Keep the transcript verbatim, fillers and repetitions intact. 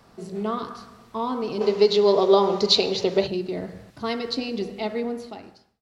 It's not on the individual alone to change their behavior. Climate change is everyone's fight.